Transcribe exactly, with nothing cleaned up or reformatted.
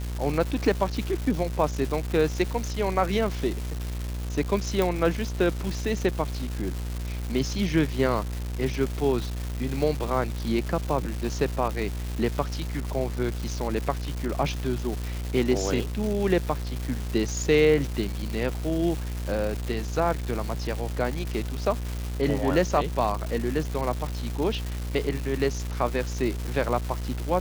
on a toutes les particules qui vont passer. Donc euh, c'est comme si on n'a rien fait. C'est comme si on a juste poussé ces particules. Mais si je viens et je pose une membrane qui est capable de séparer les particules qu'on veut, qui sont les particules H deux O, et laisser oui. toutes les particules des sels, des minéraux, euh, des algues, de la matière organique et tout ça, elle ouais. le laisse à part, elle le laisse dans la partie gauche, mais elle le laisse traverser vers la partie droite